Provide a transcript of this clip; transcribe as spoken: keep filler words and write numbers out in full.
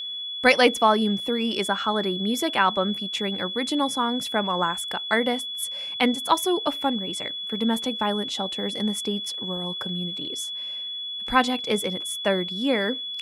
Bright Lights Volume three is a holiday music album featuring original songs from Alaska artists, and it's also a fundraiser for domestic violence shelters in the state's rural communities. The project is in its third year,